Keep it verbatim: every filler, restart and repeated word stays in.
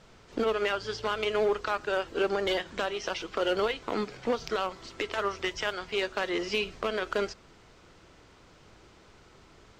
Nu mi-au zis, mami, nu urca că rămâne Darisa și fără noi. Am fost la spitalul județean în fiecare zi până când